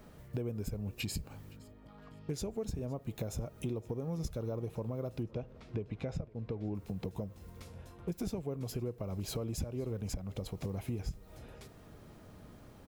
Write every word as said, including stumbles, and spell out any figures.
deben de ser muchísimas. El software se llama Picasa y lo podemos descargar de forma gratuita de picasa punto google punto com. Este software nos sirve para visualizar y organizar nuestras fotografías.